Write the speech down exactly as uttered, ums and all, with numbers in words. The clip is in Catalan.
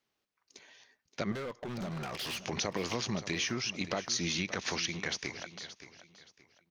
També va condemnar els responsables dels mateixos i va exigir que fossin castigats.